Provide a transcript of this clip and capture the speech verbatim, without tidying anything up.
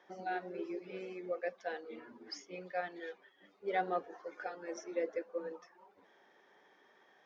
Umwami Yuhi wa gatanu Musinga na Nyiramavugo Kankazi Radegonda.